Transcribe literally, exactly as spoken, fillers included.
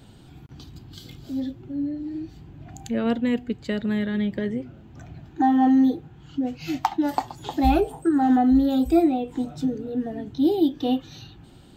ఎవరు నేర్పించారు నైరా నీకు అది? మా మమ్మీ. ఫ్రెండ్స్ మా మమ్మీ అయితే నేర్పించింది మనకి.